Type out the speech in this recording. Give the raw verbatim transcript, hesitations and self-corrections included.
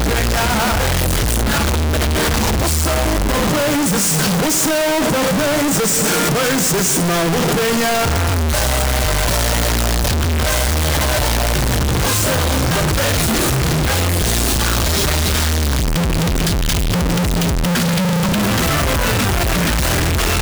Praises na upenya